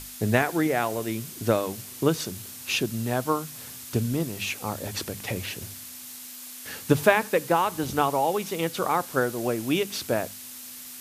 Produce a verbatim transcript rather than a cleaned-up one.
And that reality, though, listen, should never diminish our expectation. The fact that God does not always answer our prayer the way we expect